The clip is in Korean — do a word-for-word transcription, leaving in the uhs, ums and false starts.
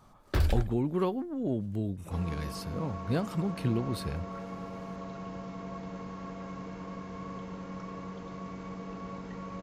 어, 그 얼굴하고 뭐, 뭐 관계가 있어요? 그냥 한번 길러보세요.